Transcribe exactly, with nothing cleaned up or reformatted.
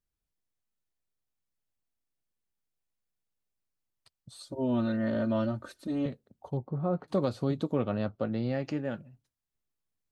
そうだね。まあなんか普通に告白とかそういうところかな。やっぱ恋愛系だよね。